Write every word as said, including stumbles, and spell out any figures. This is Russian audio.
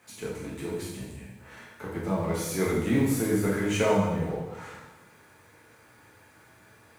Я отлетел к стене. Капитан рассердился и закричал на него: